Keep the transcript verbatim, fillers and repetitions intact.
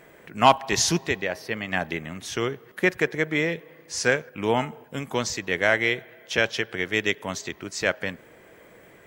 noapte sute de asemenea denunțuri, cred că trebuie să luăm în considerare ceea ce prevede Constituția pentru